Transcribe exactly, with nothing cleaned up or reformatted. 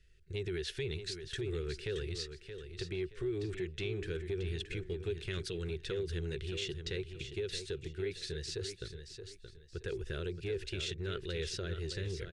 Neither is Phoenix, the tutor of Achilles, to be approved or deemed to have given his pupil good counsel when he told him that he should take the gifts of the Greeks and assist them, but that without a gift he should not lay aside his anger.